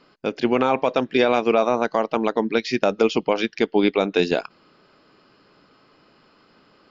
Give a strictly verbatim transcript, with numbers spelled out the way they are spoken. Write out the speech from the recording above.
El tribunal pot ampliar la durada d'acord amb la complexitat del supòsit que pugui plantejar.